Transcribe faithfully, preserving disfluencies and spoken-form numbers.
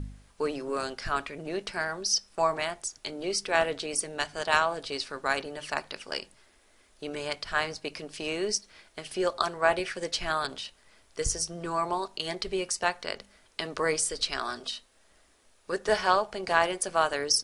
where you will encounter new terms, formats, and new strategies and methodologies for writing effectively. You may at times be confused and feel unready for the challenge. This is normal and to be expected. Embrace the challenge. With the help and guidance of others,